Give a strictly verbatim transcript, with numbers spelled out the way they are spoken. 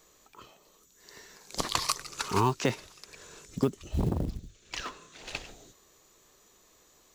Oke, good.